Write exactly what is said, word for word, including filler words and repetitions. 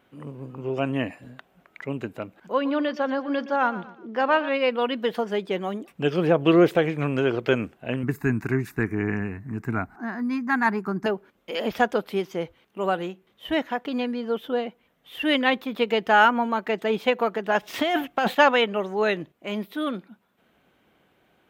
Gugane, trontetan. Oin honetan egunetan, gabarre hori bezatzen oin. Dekotia buru ez dakik non dekoten, hain beste entrevistek getela. Ni danari konteu. Ez atotzietze, lobari. Zue jakinen bidu zue. Zuen haitzitzek eta amomak eta izekoak eta zer pasaben orduen. Entzun.